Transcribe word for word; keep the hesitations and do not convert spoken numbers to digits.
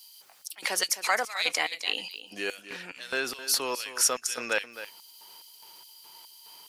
because it's part of our identity. Yeah, yeah. Mm-hmm. And there's also like something that